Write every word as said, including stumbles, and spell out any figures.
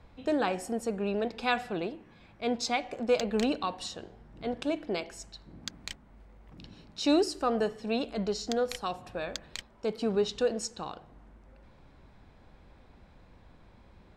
the license agreement carefully and check the Agree option and click Next. Choose from the three additional software that you wish to install.